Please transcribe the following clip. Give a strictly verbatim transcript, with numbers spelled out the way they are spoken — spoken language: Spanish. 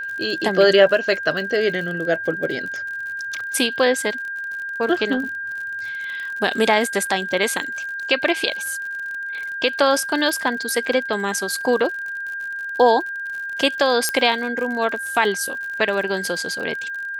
Y, y podría perfectamente vivir en un lugar polvoriento. Sí, puede ser. ¿Por qué no? Bueno, mira, esto está interesante. ¿Qué prefieres? ¿Que todos conozcan tu secreto más oscuro o que todos crean un rumor falso pero vergonzoso sobre ti?